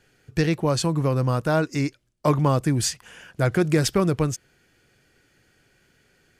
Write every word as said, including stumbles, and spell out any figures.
péréquation gouvernementale est augmentée aussi. Dans le cas de Gaspé, on n'a pas une